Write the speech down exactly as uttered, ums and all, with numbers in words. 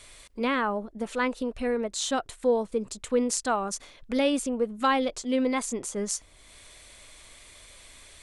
Now, the flanking pyramids shot forth into twin stars, blazing with violet luminescences.